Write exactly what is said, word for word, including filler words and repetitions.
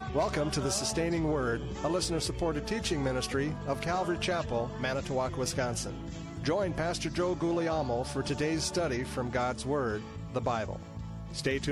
Welcome to the Sustaining Word, a listener-supported teaching ministry of Calvary Chapel, Manitowoc, Wisconsin. Join Pastor Joe Guglielmo for today's study from God's Word, the Bible. Stay tuned.